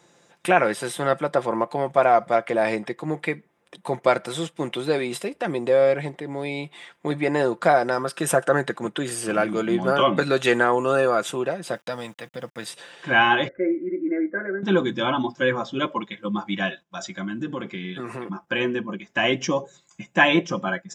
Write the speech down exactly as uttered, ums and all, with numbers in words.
Claro, esa es una plataforma como para, para que la gente como que comparta sus puntos de vista y también debe haber gente muy, muy bien educada, nada más que exactamente como tú dices, el Un algoritmo pues montón. lo llena a uno de basura, exactamente, pero pues Claro, es que in- inevitablemente lo que te van a mostrar es basura porque es lo más viral, básicamente porque es lo que ujú, más prende, porque está hecho, está hecho para que